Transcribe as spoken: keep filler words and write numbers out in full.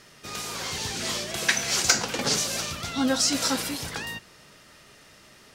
Oh, merci, Trafi.